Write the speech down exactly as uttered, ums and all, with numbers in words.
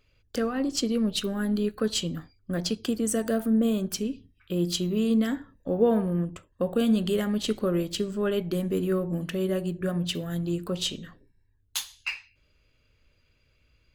Tewali kiri mu kiwandiiko kino nga kikkiriza gavumenti, ekibiina oba omuntu okwenyigira mu kikolwa ekivvoola eddembe ly'obuntu eriragiddwa mu kiwandiiko kino.